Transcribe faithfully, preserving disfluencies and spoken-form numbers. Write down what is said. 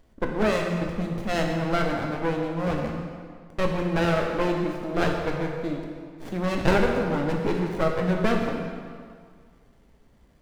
but when, between ten and eleven on the rainy morning, Edwin Mallett laid his life at her feet, she ran out of the room and hid herself in her bedroom.